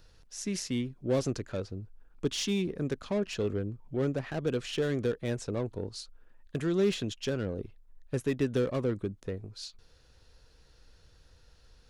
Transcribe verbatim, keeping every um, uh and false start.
Cece wasn't a cousin, but she and the Carr children were in the habit of sharing their aunts and uncles, and relations generally, as they did their other good things.